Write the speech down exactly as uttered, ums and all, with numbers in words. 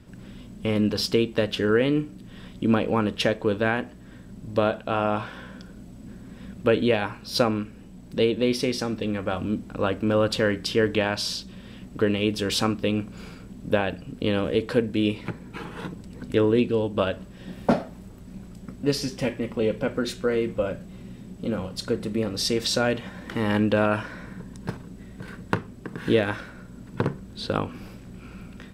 in the state that you're in. You might want to check with that. But uh, but yeah, some they they say something about like military tear gas grenades or something that, you know, it could be illegal, but this is technically a pepper spray, but you know, it's good to be on the safe side. And uh, yeah, so